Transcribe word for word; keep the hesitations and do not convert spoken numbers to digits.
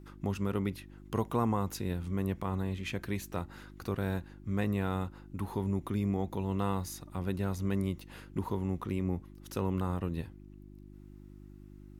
Môžeme robiť proklamácie v mene Pána Ježiša Krista, ktoré menia duchovnú klímu okolo nás a vedia zmeniť duchovnú klímu v celom národe.